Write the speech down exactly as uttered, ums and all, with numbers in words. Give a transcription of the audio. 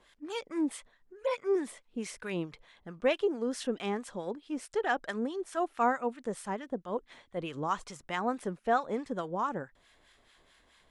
"Mittens! Mittens!" he screamed, and breaking loose from Anne's hold, he stood up and leaned so far over the side of the boat that he lost his balance and fell into the water.